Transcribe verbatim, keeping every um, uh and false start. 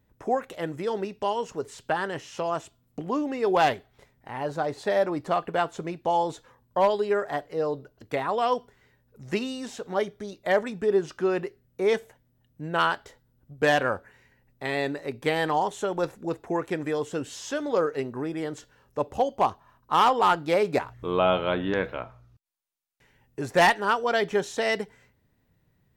Pork and veal meatballs with Spanish sauce blew me away. As I said, we talked about some meatballs earlier at Il Gallo. These might be every bit as good, if not better. And again, also with, with pork and veal, so similar ingredients, the polpa a la gallega. La gallega. Is that not what I just said?